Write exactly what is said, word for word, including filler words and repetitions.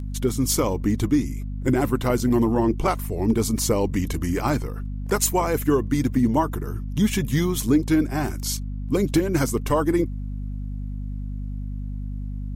doesn't sell B two B, and advertising on the wrong platform doesn't sell B two B either. That's why if you're a B two B marketer, you should use LinkedIn ads. LinkedIn has the targeting